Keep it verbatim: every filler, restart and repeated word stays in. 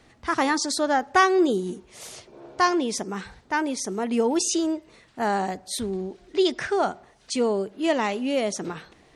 他好像是说的，当你当你什么当你什么留心，呃主立刻就越来越什么